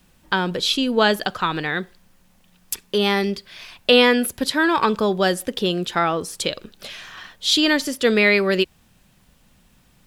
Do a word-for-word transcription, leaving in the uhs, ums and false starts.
um, but she was a commoner. And Anne's paternal uncle was the King Charles the Second. She and her sister Mary were the